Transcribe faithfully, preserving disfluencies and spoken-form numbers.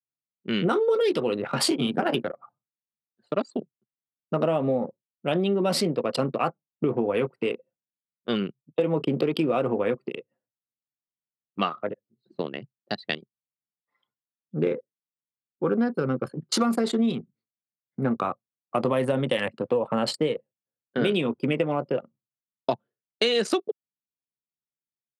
うん。なんもないところで走りに行かないから。そらそう。だからもう、ランニングマシンとかちゃんとある方が良くて、うん。それも筋トレ器具ある方が良くて。まあ、あれ。そうね、確かに。で、俺のやつはなんか一番最初に、なんかアドバイザーみたいな人と話して、うん。メニューを決めてもらってたの。あ、ええ、そこ